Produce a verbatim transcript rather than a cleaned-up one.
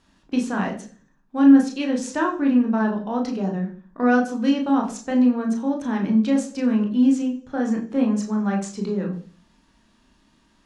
Besides, one must either stop reading the Bible altogether, or else leave off spending one's whole time in just doing easy, pleasant things one likes to do.